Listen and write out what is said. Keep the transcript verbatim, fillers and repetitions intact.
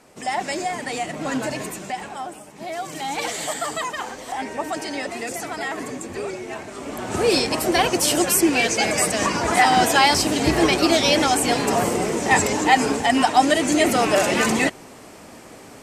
Blij ben je dat je gewoon direct bij was? Heel blij. En wat vond je nu het leukste vanavond om te doen? Oei, ik vond eigenlijk het groepsnummer het leukste. Ja. Zo, zo als je verdiepen met iedereen, dat was heel tof. Ja. En, en de andere dingen, zo de, de